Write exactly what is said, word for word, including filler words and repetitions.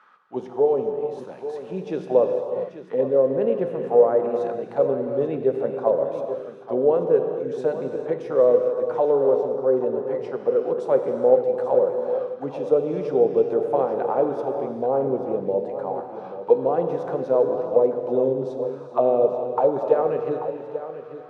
was growing these things. He just loved it. And there are many different varieties, and they come in many different colors. The one that you sent me the picture of, the color wasn't great in the picture, but it looks like a multicolor, which is unusual, but they're fine. I was hoping mine would be a multicolor, but mine just comes out with white blooms. Uh, I was down at his